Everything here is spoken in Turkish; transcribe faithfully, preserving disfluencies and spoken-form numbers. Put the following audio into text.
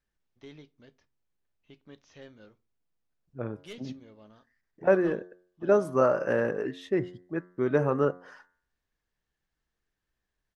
Deli Hikmet. Hikmet'i sevmiyorum. Evet. Geçmiyor bana. Yani Adam hani biraz da e, şey Hikmet böyle hani